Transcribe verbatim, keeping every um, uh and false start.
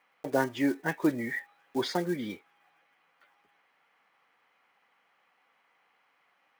d'un Dieu inconnu au singulier.